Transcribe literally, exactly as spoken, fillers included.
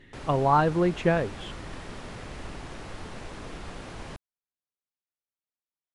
A lively chase.